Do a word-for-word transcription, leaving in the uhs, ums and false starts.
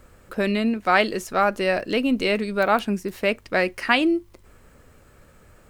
können, weil es war der legendäre Überraschungseffekt, weil kein